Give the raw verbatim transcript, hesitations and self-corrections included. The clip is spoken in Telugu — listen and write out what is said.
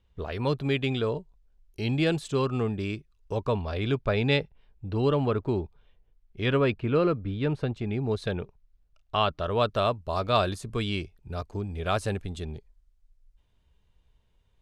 ప్లైమౌత్ మీటింగ్లో ఇండియన్ స్టోర్ నుండి ఒక మైలు పైనే దూరం వరకు ఇరవై కిలోల బియ్యం సంచిని మోసాను, ఆ తర్వాత బాగా అలసిపోయి నాకు నిరాశనిపించింది.